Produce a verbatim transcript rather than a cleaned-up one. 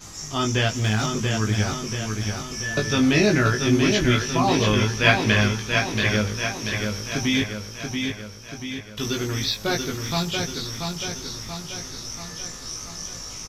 on that map on that word map, map, word map, but the manner the in manner which we follow that map that together that together to be to be to be to live in respect of context.